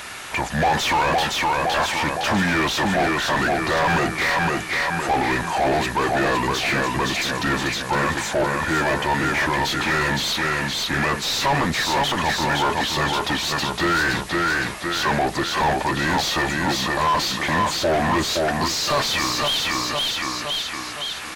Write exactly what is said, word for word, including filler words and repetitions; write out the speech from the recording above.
of Monster X after two years of volcanic damage following caused by the island's chief minister David Byrne for payment on insurance claims. He met some insurance company representatives today. Some of the companies have been asking for risk assessors.